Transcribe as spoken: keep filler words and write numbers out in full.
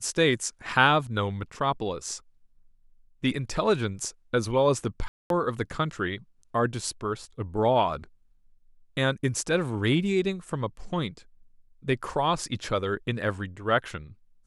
States have no metropolis. The intelligence as well as the power of the country are dispersed abroad, and instead of radiating from a point, they cross each other in every direction,